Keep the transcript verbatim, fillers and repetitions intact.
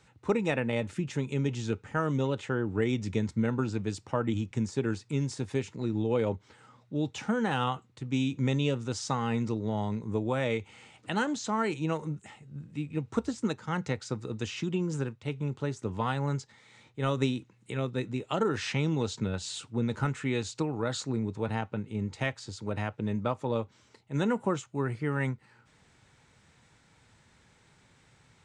putting out an ad featuring images of paramilitary raids against members of his party he considers insufficiently loyal will turn out to be many of the signs along the way. And I'm sorry, you know, the, you know, put this in the context of, of the shootings that have taken place, the violence, you know, the you know the, the utter shamelessness when the country is still wrestling with what happened in Texas, what happened in Buffalo. And then, of course, we're hearing